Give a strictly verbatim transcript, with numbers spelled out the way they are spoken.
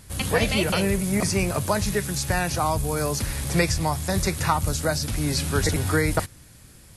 Thank you. I'm going to be using a bunch of different Spanish olive oils to make some authentic tapas recipes for some great